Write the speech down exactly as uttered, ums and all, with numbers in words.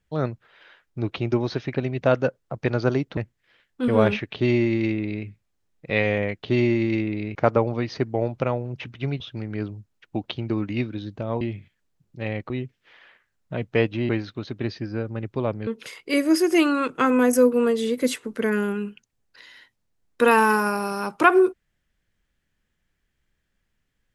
falando. No Kindle você fica limitada apenas à leitura. Eu Uhum. acho que é que cada um vai ser bom para um tipo de mídia mesmo, tipo Kindle livros e tal, e é, e iPad coisas que você precisa manipular mesmo. E você tem ah, mais alguma dica, tipo, pra, pra, pra